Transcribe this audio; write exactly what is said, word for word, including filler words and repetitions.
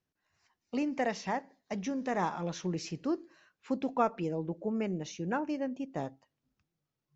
L'interessat adjuntarà a la sol·licitud fotocòpia del document nacional d'identitat.